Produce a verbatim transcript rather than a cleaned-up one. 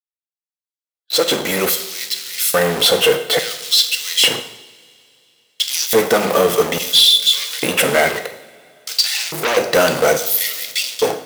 Such a beautiful frame, such a terrible situation. Victim of abuse, be dramatic. Well done by the people